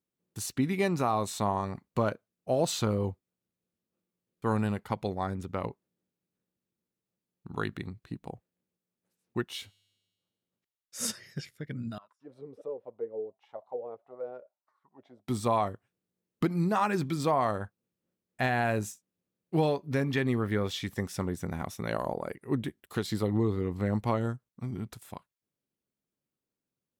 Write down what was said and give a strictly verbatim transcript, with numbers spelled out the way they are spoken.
the Speedy Gonzalez song, but also throwing in a couple lines about raping people, which is freaking nuts. Gives himself a big old chuckle after that, which is bizarre, but not as bizarre as, well, then Jenny reveals she thinks somebody's in the house, and they are all like, Chrissy's like, what is it, a vampire? What the fuck?